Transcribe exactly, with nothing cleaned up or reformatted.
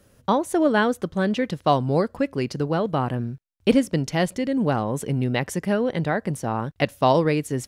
Also allows the plunger to fall more quickly to the well bottom. It has been tested in wells in New Mexico and Arkansas at fall rates as